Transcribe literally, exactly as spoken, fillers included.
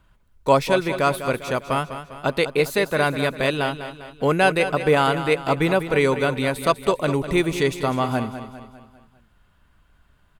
ਕੌਸ਼ਲ ਵਿਕਾਸ ਵਰਕਸ਼ਾਪਾਂ ਅਤੇ ਇਸੇ ਤਰ੍ਹਾਂ ਦੀਆਂ ਪਹਿਲਾਂ ਉਨ੍ਹਾਂ ਦੇ ਅਭਿਆਨ ਦੇ ਅਭਿਨਵ ਪ੍ਰਯੋਗਾਂ ਦੀਆਂ ਸਭ ਤੋਂ ਅਨੂਠੀ ਵਿਸ਼ੇਸ਼ਤਾਵਾਂ ਹਨ।